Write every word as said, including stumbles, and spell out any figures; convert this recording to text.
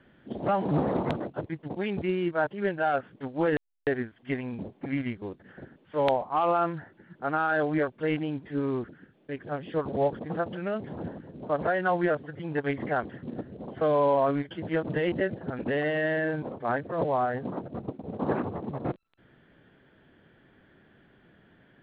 some a bit windy, but even that, the weather is getting really good. So Alan and I, we are planning to make some short walks this afternoon, but right now we are setting the base camp. So I will keep you updated and then bye for a while.